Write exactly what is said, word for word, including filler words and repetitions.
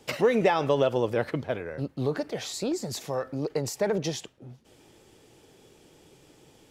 bring down the level of their competitor. Look at their seasons for, instead of just